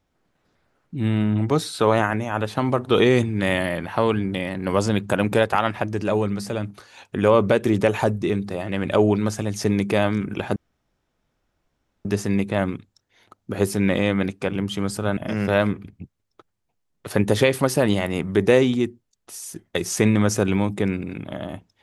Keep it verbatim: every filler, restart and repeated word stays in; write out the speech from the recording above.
مم، بص هو يعني علشان برضو ايه ن- نحاول ن- نوازن الكلام كده. تعالى نحدد الاول مثلا اللي هو بدري ده لحد امتى، يعني من اول مثلا سن كام لحد سن كام، بحيث ان ايه ما نتكلمش مثلا امم فاهم. فانت شايف مثلا يعني بداية س- السن مثلا اللي ممكن آه،